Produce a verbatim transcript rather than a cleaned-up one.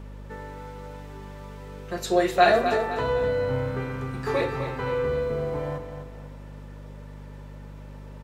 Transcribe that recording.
That's why you failed. You quit.